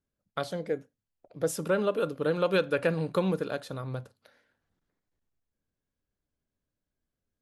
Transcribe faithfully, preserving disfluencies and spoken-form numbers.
عشان كده. بس ابراهيم الابيض، ابراهيم الابيض ده كان من قمة الاكشن عامة.